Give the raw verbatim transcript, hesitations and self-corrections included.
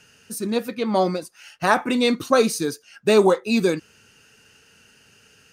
significant moments happening in places they were either